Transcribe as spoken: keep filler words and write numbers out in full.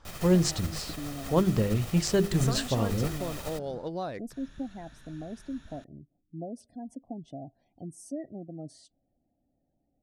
For instance, one day he said to his father, all alike. This was perhaps the most important, most consequential, and certainly the most